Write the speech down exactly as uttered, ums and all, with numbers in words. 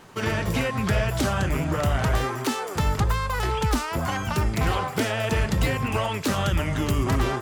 Getting bad timing right, not bad at getting wrong timing good.